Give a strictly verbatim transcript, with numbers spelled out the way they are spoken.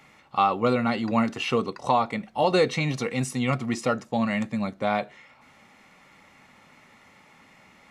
uh, whether or not you want it to show the clock, and all the changes are instant. You don't have to restart the phone or anything like that.